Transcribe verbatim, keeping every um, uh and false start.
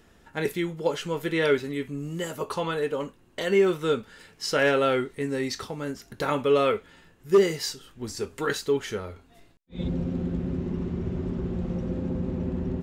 And if you watch my videos and you've never commented on any of them, say hello in these comments down below. This was the Bristol Show.